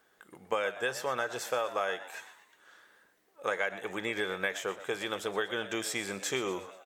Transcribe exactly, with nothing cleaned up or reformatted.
But this one, I just felt like, like I, we needed an extra, because, you know what I'm saying, we're going to do season two,